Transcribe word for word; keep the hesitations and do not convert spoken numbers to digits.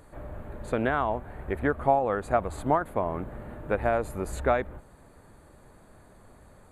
So now, if your callers have a smartphone that has the Skype